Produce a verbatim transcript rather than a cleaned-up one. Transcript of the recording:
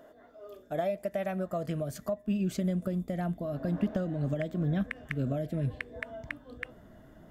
Ở đây cái Telegram yêu cầu thì mọi sẽ copy username kênh Telegram của kênh Twitter mọi người vào đây cho mình nhé, gửi vào đây cho mình.